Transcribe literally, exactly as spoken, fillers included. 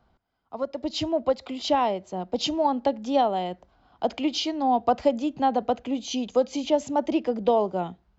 А вот и почему подключается? Почему он так делает? Отключено. Подходить надо подключить. Вот сейчас смотри, как долго.